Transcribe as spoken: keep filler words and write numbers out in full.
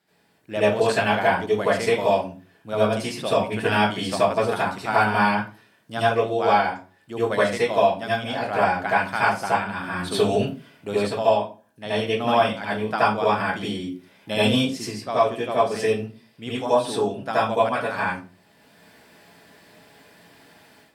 และโภชนาการอยู่แขวงเซกองเมื่อวันที่สิบสองมิถุนายนปีสองพันสิบสามที่ผ่านมายังระบุว่าอยู่แขวงเซกองยังมีอัตราการขาดสารอาหารสูงโดยเฉพาะในเด็กน้อยอายุต่ำกว่าห้าปีในนี้ สี่สิบเก้าจุดเก้าเปอร์เซ็นต์ มีความสูงต่ำกว่ามาตรฐาน